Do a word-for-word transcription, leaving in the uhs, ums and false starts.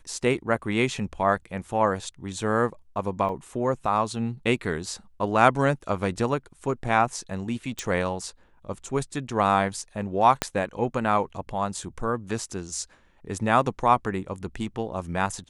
State Recreation Park and Forest Reserve of about four thousand acres, a labyrinth of idyllic footpaths and leafy trails, of twisted drives and walks that open out upon superb vistas, is now the property of the people of Massachusetts.